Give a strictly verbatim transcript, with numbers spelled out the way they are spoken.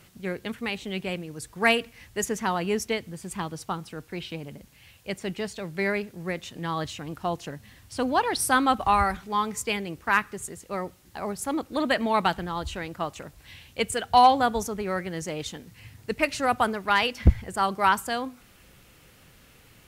your information you gave me was great. This is how I used it. This is how the sponsor appreciated it. It's a, just a very rich knowledge sharing culture. So what are some of our long-standing practices, or, or some, a little bit more about the knowledge sharing culture? It's at all levels of the organization. The picture up on the right is Al Grasso.